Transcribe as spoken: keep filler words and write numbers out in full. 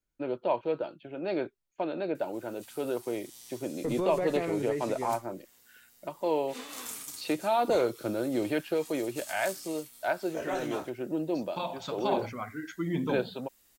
那个倒车档，就是那个放在那个档位上的车子会就会你你倒车的时候就要放在 R 上面，然后其他的可能有些车会有一些 S S 就是那个就是运动版，就所谓的是吧？是是不是运动？对，